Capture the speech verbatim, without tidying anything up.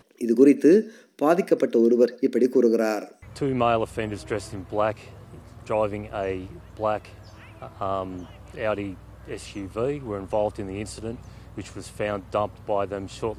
இது குறித்து பாதிக்கப்பட்ட ஒருவர் இப்படி கூறுகிறார். Two male offenders dressed in black driving a black um, Audi S U V were involved in the incident, which was found dumped by them shortly